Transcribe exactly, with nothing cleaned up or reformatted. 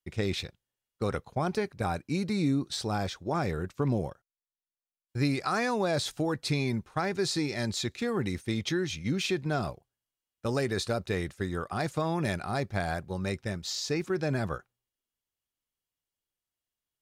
education. Go to quantic.edu slash wired for more. The i O S fourteen privacy and security features you should know. The latest update for your iPhone and iPad will make them safer than ever.